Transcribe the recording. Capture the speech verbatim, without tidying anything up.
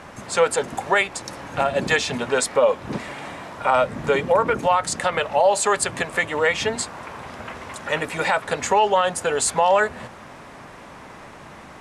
So it's a great uh, addition to this boat. Uh, the orbit blocks come in all sorts of configurations, and if you have control lines that are smaller,